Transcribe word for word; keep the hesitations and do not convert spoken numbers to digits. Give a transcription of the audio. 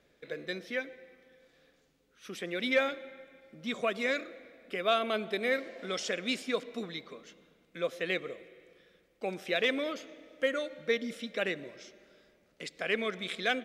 Independencia. Su señoría dijo ayer que va a mantener los servicios públicos. Lo celebro. Confiaremos, pero verificaremos. Estaremos vigilantes.